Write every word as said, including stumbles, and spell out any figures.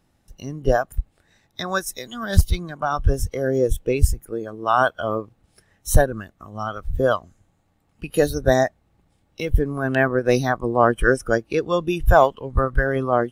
in depth. And what's interesting about this area is basically a lot of sediment, a lot of fill. Because of that, if and whenever they have a large earthquake, it will be felt over a very large